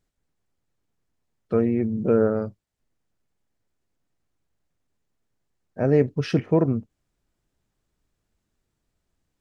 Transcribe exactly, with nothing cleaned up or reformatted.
طيب آه، هل هي بتخش الفرن؟